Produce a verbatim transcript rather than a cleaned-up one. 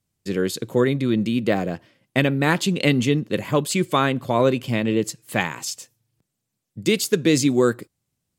visitors, according to Indeed data, and a matching engine that helps you find quality candidates fast. Ditch the busy work.